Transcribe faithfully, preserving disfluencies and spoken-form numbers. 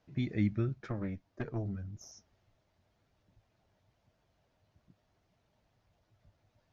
Be able to read the omens.